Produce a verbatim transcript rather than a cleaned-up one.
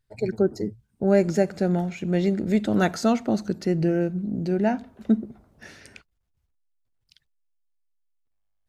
Quel côté? Ouais, exactement. J'imagine, que- vu ton accent, je pense que tu es de, de là.